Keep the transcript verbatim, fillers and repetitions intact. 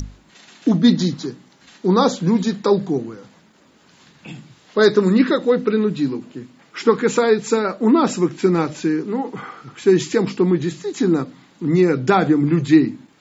убедите, у нас люди толковые. Поэтому никакой принудиловки. Что касается у нас вакцинации, ну, в связи с тем, что мы действительно не давим людей